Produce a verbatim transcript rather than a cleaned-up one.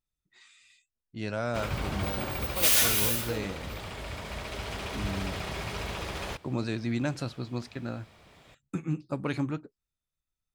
Y era como juegos de, mm, como de adivinanzas, pues más que nada. O por ejemplo,